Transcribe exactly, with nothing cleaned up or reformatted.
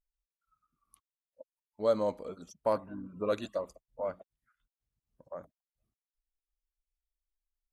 Ouais, mais on, je parle du- de la guitare. Ouais, ouais.